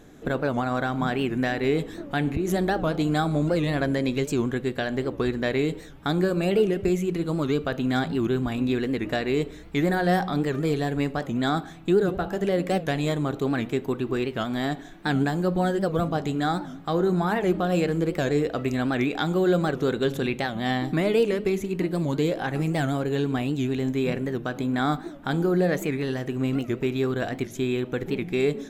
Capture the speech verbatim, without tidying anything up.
பிரபலமானவராக மாறி இருந்தார். அண்ட் ரீசெண்டாக பார்த்தீங்கன்னா மும்பையில் நடந்த நிகழ்ச்சி ஒன்றுக்கு கலந்துக்க போயிருந்தார். அங்கே மேடையில் பேசிகிட்டு இருக்கும் போதே பார்த்தீங்கன்னா இவர் மயங்கி விழுந்திருக்காரு. இதனால் அங்கேருந்து எல்லாருமே பார்த்தீங்கன்னா இவர் பக்கத்தில் இருக்க தனியார் மருத்துவமனைக்கு கூட்டி போயிருக்காங்க. அண்ட் அங்கே போனதுக்கப்புறம் பார்த்தீங்கன்னா அவர் மாரடைப்பால் இறந்திருக்காரு அப்படிங்கிற மாதிரி அங்கே உள்ள மருத்துவர்கள் சொல்லிட்டாங்க. மேடையில் பேசிக்கிட்டு இருக்கும் போதே அரவிந்த் அனு அவர்கள் மயங்கி விழுந்து இறந்தது பார்த்தீங்கன்னா அங்கே உள்ள ரசிகர்கள் எல்லாத்துக்குமே மிகப்பெரிய ஒரு அதிர்ச்சியை ஏற்படுத்தியிருக்கு.